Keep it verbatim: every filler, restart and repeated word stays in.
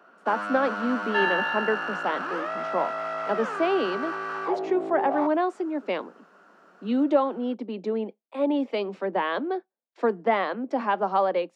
That's not you being one hundred percent in control. Now, the same is true for everyone else in your family. You don't need to be doing anything for them, for them to have the holiday experience.